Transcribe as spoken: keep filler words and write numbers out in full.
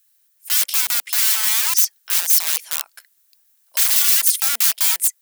For K D P E News, I'm Sally Thok. Over the last few decades,